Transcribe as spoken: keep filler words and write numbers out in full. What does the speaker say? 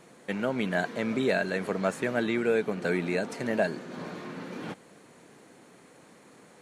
En nómina, envía la información al libro de contabilidad general.